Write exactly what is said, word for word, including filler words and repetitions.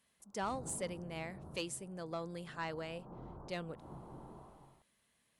Dull sitting there, facing the lonely highway, down what